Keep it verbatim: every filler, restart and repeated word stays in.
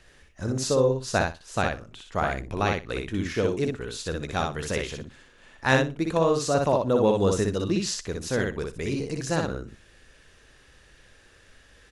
and so sat silent, trying politely to show interest in the conversation, and because I thought no one was in the least concerned with me, examined